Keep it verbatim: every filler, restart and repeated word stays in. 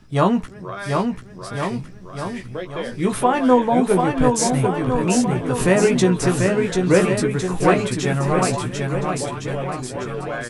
Young, right, young, right, young, right, young, right there. You find no longer your pet snake, meaning the fairy gentility, ready to bequeath to generate, to generate, to generate.